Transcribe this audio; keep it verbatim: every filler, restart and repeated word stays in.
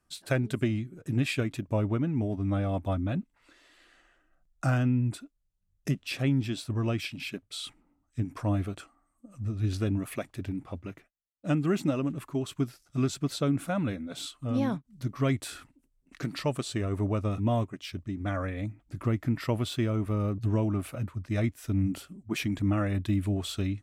tend to be initiated by women more than they are by men. And it changes the relationships in private that is then reflected in public. And there is an element, of course, with Elizabeth's own family in this. Um, yeah. The great controversy over whether Margaret should be marrying, the great controversy over the role of Edward the Eighth and wishing to marry a divorcee,